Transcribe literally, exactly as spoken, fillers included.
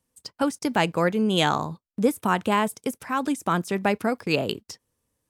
hosted by Gordon Neal. This podcast is proudly sponsored by Procreate.